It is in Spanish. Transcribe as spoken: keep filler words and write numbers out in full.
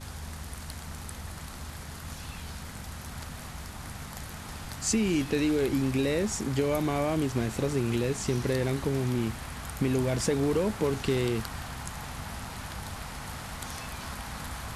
Sí, te digo, inglés, yo amaba a mis maestras de inglés, siempre eran como mi, mi lugar seguro porque